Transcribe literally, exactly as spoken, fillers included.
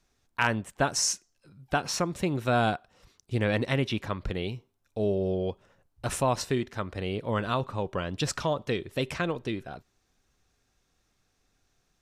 And that's that's something that, you know, an energy company or a fast food company or an alcohol brand just can't do. They cannot do that.